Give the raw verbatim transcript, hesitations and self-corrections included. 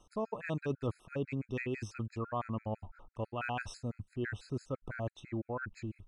So ended the fighting days of Geronimo, the last and fiercest Apache war chief.